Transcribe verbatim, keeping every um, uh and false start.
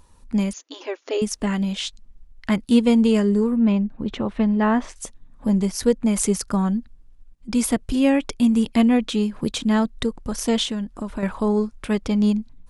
softness in her face vanished, and even the allurement which often lasts when the sweetness is gone, disappeared in the energy which now took possession of her whole threatening